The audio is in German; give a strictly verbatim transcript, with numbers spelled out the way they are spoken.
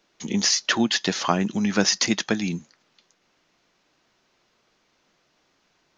Institut der Freien Universität Berlin.